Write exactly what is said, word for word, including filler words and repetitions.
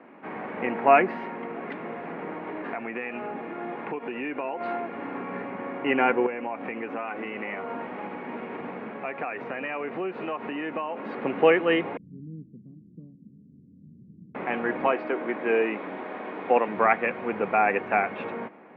in place, and we then put the U-bolts in over where my fingers are here now. Okay, so now we've loosened off the U-bolts completely and replaced it with the bottom bracket with the bag attached.